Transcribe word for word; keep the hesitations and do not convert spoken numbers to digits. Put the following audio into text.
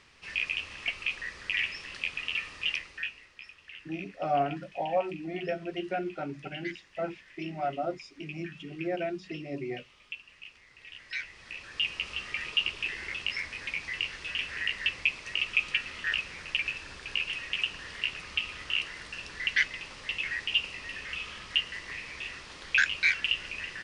He earned all Mid-American Conference first team honors in his junior and senior year.